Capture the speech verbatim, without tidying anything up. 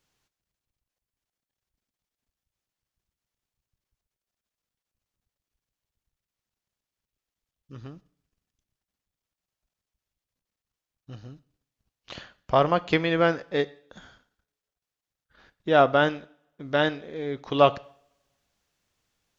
Hı hı. Hı hı. Parmak kemiğini ben e, ya ben ben e, kulak